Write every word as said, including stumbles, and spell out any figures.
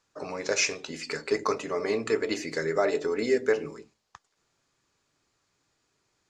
Comunità scientifica che continuamente verifica le varie teorie per noi.